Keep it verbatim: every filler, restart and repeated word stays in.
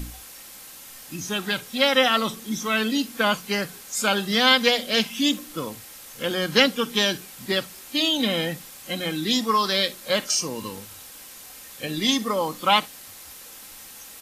Y se refiere a los israelitas que salían de Egipto, el evento que define en el libro de Éxodo. El libro trata